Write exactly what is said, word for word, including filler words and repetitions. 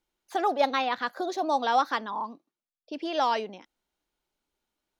สรุปยังไงอะคะครึ่งชั่วโมงแล้วอะค่ะน้องที่พี่รออยู่เนี่ย